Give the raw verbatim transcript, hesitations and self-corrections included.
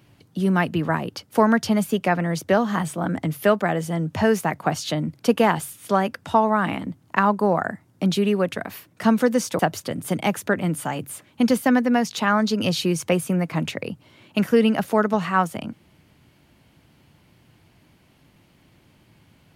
You might be right. Former Tennessee Governors Bill Haslam and Phil Bredesen posed that question to guests like Paul Ryan, Al Gore, and Judy Woodruff. Come for the story, substance, and expert insights into some of the most challenging issues facing the country, including affordable housing,